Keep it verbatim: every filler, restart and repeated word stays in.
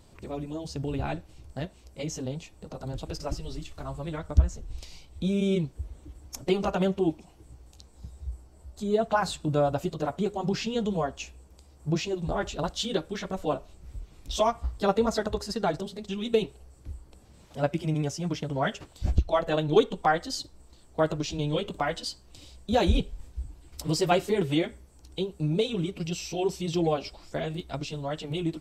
que vai o limão, cebola e alho, né? É excelente. Tem um tratamento, só pesquisar sinusite, o canal familiar que vai aparecer. E tem um tratamento que é o clássico da, da fitoterapia com a buchinha do norte. A buchinha do norte, ela tira, puxa pra fora. Só que ela tem uma certa toxicidade, então você tem que diluir bem. Ela é pequenininha assim, a buchinha do norte. A gente corta ela em oito partes. Corta a buchinha em oito partes. E aí, você vai ferver em meio litro de soro fisiológico. Ferve a buchinha do norte em meio litro